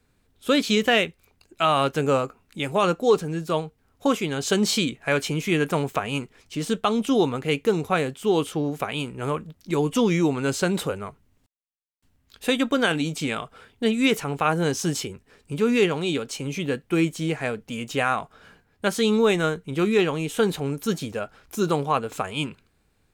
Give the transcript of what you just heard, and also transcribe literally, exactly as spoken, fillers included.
所以其实在呃整个演化的过程之中，或许呢生气还有情绪的这种反应，其实是帮助我们可以更快的做出反应，然后有助于我们的生存哦。所以就不难理解哦，那越常发生的事情，你就越容易有情绪的堆积还有叠加哦。那是因为呢，你就越容易顺从自己的自动化的反应。